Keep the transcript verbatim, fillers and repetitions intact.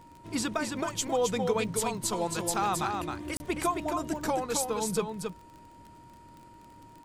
is about is much, much more than going tonto on the tarmac. It's become, it's become one of the cornerstones of